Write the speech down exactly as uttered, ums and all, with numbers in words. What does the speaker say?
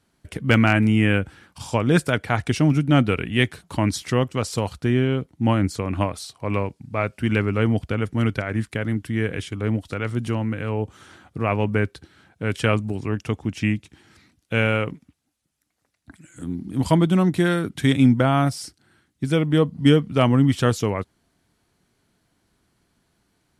به معنی خالص در کهکشان وجود نداره، یک کانستراکت و ساخته ما انسان هاست. حالا بعد توی لیول های مختلف ما اینو تعریف کردیم توی اشل های مختلف جامعه و روابط، چه از بزرگ تا کوچیک. میخوام بدونم که توی این بحث یه ذره بیا بیا در مورد بیشتر صحبت.